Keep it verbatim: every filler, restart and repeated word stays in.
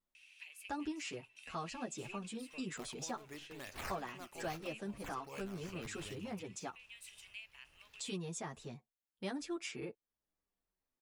当兵时考上了解放军艺术学校，后来转业分配到昆明美术学院任教。去年夏天，梁秋池